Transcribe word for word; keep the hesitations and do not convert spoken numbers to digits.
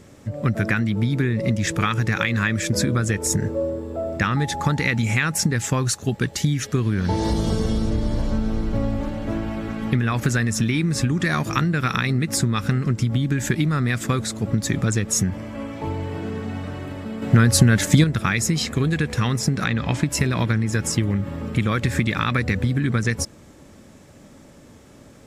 und begann die Bibel in die Sprache der Einheimischen zu übersetzen. Damit konnte er die Herzen der Volksgruppe tief berühren. Im Laufe seines Lebens lud er auch andere ein, mitzumachen und die Bibel für immer mehr Volksgruppen zu übersetzen. neunzehnhundertvierunddreißig gründete Townsend eine offizielle Organisation, die Leute für die Arbeit der Bibel übersetzt